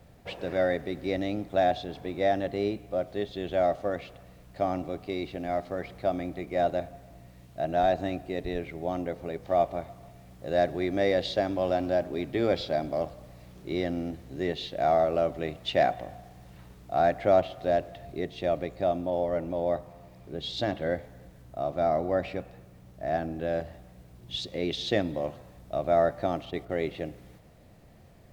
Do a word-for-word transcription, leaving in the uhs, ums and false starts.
The very beginning, classes began at eight, but this is our first convocation, our first coming together, and I think it is wonderfully proper that we may assemble and that we do assemble in this our lovely chapel. I trust that it shall become more and more the center of our worship and uh, a symbol of our consecration.